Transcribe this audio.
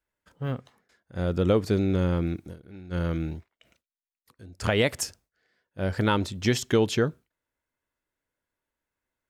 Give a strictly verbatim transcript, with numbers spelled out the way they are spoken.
Ja. Uh, er loopt een, um, een, um, een traject uh, genaamd Just Culture.